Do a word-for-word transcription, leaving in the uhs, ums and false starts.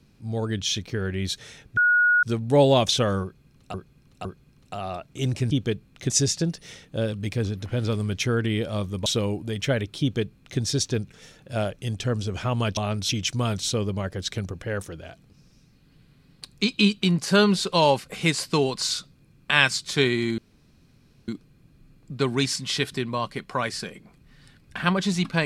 mortgage securities. The roll-offs are, are, are uh, in keep it consistent uh, because it depends on the maturity of the bond. So they try to keep it consistent uh, in terms of how much bonds each month so the markets can prepare for that. In terms of his thoughts as to the recent shift in market pricing, how much is he paying